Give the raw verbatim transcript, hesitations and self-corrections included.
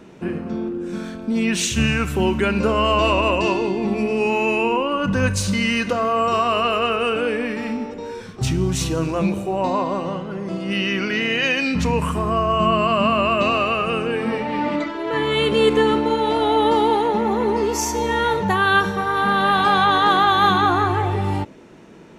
你是否感到我的期待，就像浪花依连着海，美丽的梦像大海。